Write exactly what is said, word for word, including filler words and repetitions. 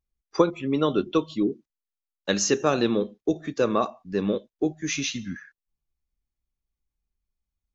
Point culminant de Tōkyō, elle sépare les monts Okutama des monts Okushichibu.